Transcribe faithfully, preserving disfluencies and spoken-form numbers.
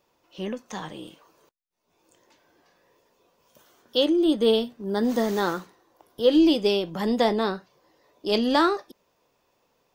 ಹೇಳುತ್ತಾರೆ. ಎಲ್ಲಿದೆ ನಂದನ, ಎಲ್ಲಿದೆ ಬಂಧನ, ಎಲ್ಲ